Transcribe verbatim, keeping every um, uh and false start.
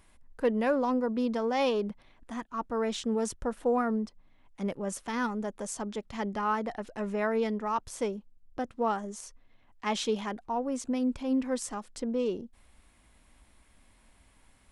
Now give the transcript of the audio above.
could no longer be delayed, that operation was performed, and it was found that the subject had died of ovarian dropsy, but was, as she had always maintained herself to be,